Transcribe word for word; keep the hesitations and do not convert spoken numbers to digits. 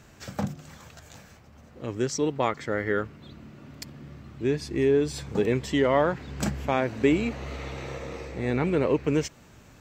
of this little box right here. This is the M T R five B, and I'm going to open this